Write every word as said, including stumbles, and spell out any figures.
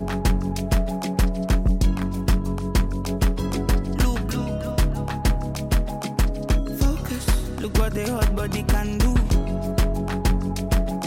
Look what the hot body can do.